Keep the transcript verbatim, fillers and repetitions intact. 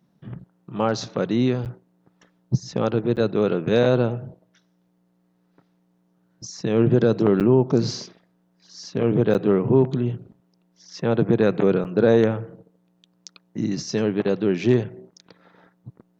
Márcio Faria, senhora vereadora Vera, senhor vereador Lucas, senhor vereador Rubli, senhora vereadora Andréia e senhor vereador G,